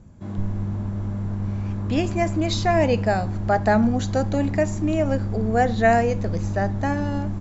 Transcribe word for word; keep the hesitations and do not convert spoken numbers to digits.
Песня смешариков, потому что только смелых уважает высота.